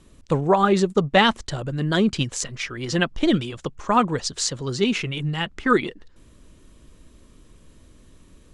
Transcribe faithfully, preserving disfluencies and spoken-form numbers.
The rise of the bathtub in the nineteenth century is an epitome of the progress of civilization in that period.